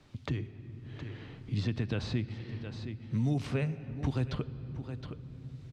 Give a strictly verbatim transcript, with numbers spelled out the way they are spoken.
Ils étaient assez mauvais pour être, pour être